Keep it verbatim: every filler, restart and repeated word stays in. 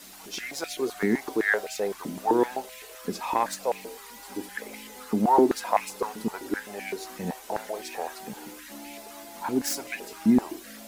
Jesus was very clear in saying the world is hostile to the faith. The world is hostile to the good news, and it always has been. I would submit to you